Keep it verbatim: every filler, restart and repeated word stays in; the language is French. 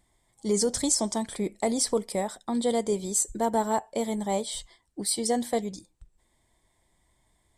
Les autrices ont inclus Alice Walker, Angela Davis, Barbara Ehrenreich ou Susan Faludi.